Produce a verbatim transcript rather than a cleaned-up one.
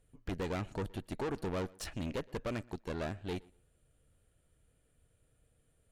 gruppidega kohtuti korduvalt ning ettepanekutele leiti